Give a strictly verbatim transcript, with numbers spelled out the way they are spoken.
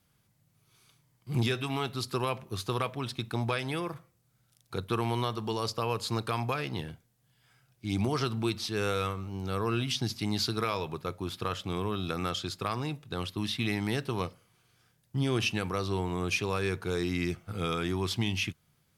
Я думаю, это ставропольский комбайнер, которому надо было оставаться на комбайне. И, может быть, роль личности не сыграла бы такую страшную роль для нашей страны, потому что усилиями этого не очень образованного человека и его сменщик